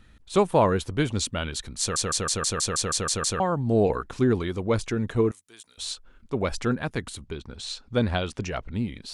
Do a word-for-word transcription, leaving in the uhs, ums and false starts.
So far as the businessman is concerned, far more clearly the Western code of business, the Western ethics of business, than has the Japanese.